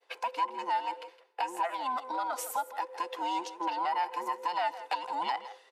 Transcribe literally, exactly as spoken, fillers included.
احتكت بذلك الزعيم منصة التتويج في المراكز الثلاث الأولى